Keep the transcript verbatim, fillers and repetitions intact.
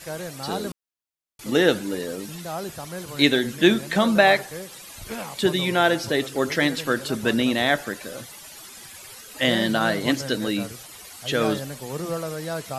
to live, live, either do come back to the United States or transfer to Benin, Africa. And I instantly chose